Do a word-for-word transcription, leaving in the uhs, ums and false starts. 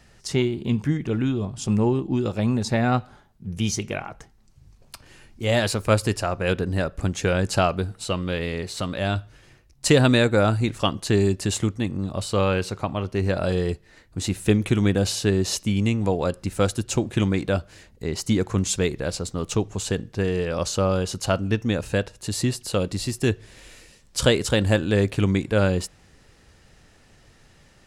til en by, der lyder som noget ud af Ringenes Herre, Visegrad. Ja, altså første etape er jo den her Pontcharrat-etape, som, øh, som er til at have med at gøre helt frem til, til slutningen, og så, så kommer der det her øh, kan man sige, fem kilometers øh, stigning, hvor at de første to kilometer øh, stiger kun svagt, altså sådan noget to procent, øh, og så, så tager den lidt mere fat til sidst, så de sidste tre til tre komma fem kilometer